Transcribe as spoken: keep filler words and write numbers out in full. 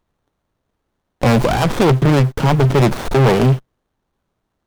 And it's actually a pretty complicated story.